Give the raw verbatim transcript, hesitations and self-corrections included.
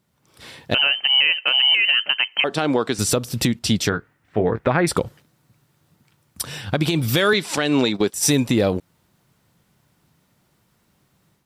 And part-time work as a substitute teacher for the high school. I became very friendly with Cynthia